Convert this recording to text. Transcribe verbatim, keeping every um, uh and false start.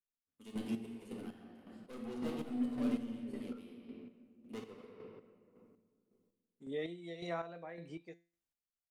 मुझे नकली तरीके से बनाया और बोलते हैं कि हमने ऑयल देखो यही यही हाल है भाई घी के